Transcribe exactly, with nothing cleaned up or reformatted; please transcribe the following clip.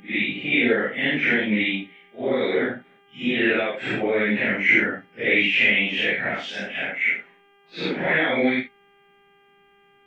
be here entering the boiler, heated up to boiling temperature, phase change at constant temperature. So point out when we